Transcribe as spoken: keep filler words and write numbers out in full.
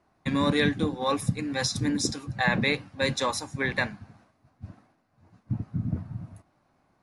Memorial to Wolfe in Westminster Abbey by Joseph Wilton.